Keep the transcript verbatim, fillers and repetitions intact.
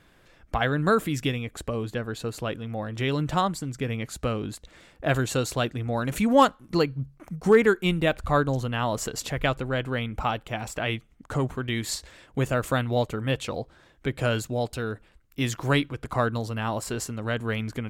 Byron Murphy's getting exposed ever so slightly more, and Jalen Thompson's getting exposed ever so slightly more. And if you want like greater in-depth Cardinals analysis, check out the Red Rain podcast I co-produce with our friend Walter Mitchell, because Walter is great with the Cardinals analysis, and the Red Rain's going to